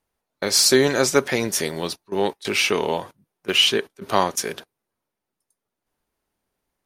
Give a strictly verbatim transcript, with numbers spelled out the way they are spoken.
As soon as the painting was brought to shore, the ship departed.